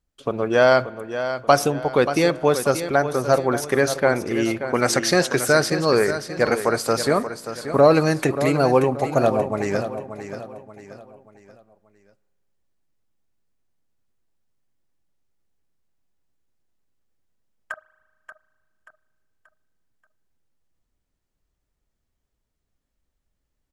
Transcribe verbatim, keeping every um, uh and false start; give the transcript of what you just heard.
Cuando ya Cuando ya pase un poco de pase un tiempo, poco de estas tiempo, plantas, estas árboles plantas, crezcan árboles y crezcan con las y acciones que con se las están acciones haciendo que se están de, de haciendo de, de reforestación, reforestación, probablemente el clima vuelva probablemente el un poco a clima la vuelva un poco a la normalidad. normalidad.